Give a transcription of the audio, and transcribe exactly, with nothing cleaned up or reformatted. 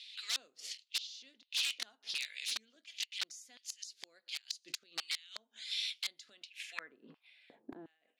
growth should pick up here. If you look at the consensus forecast between now and twenty forty, uh,